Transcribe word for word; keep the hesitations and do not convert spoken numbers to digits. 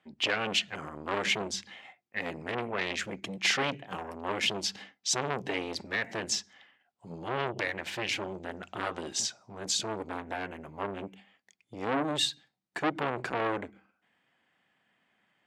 judge our emotions. And in many ways, we can treat our emotions. Some of these methods are more beneficial than others. Let's talk about that in a moment. Use coupon code